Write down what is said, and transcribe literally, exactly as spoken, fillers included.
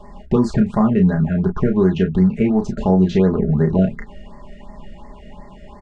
Those confined in them have the privilege of being able to call the jailer when they like.